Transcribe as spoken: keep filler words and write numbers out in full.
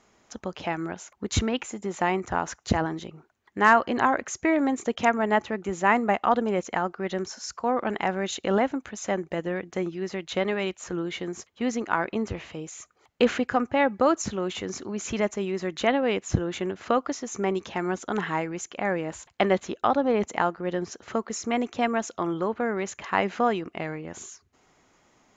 multiple cameras, which makes the design task challenging. Now, in our experiments, the camera network designed by automated algorithms score on average eleven percent better than user-generated solutions using our interface. If we compare both solutions, we see that the user-generated solution focuses many cameras on high-risk areas, and that the automated algorithms focus many cameras on lower-risk, high-volume areas.